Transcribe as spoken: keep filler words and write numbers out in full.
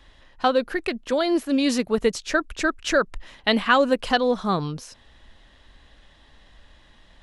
how the cricket joins the music with its chirp, chirp, chirp, and how the kettle hums.